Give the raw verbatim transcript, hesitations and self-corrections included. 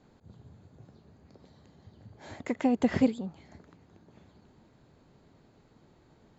какая то хрень